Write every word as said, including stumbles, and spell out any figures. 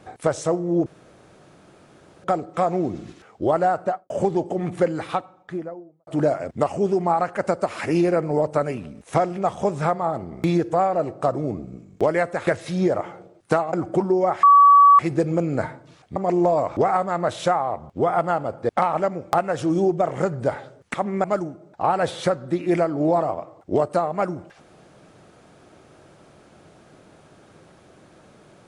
فسووا القانون ولا تأخذكم في الحق لومة لائم. نخوض معركة تحرير وطني فلنخذها معا في إطار القانون وليتح كثيرة. تعال كل واحد منا أمام الله وأمام الشعب وأمام الدين. أعلم أن جيوب الردة حملوا على الشد إلى الوراء وتعملوا